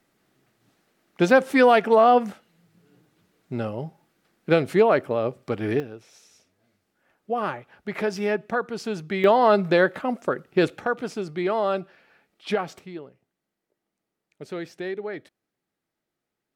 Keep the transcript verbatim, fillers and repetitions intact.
Does that feel like love? No. It doesn't feel like love, but it is. Why? Because he had purposes beyond their comfort. He has purposes beyond just healing. And so he stayed away.